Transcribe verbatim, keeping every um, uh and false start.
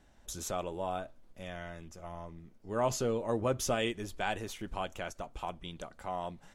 helps us out a lot. And um, we're also, our website is bad history podcast dot podbean dot com.